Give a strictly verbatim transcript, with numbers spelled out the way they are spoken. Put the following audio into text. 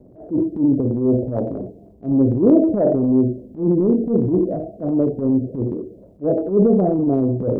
to see the real problem. And the real problem is we need to reestablish things to do. Whatever they may be,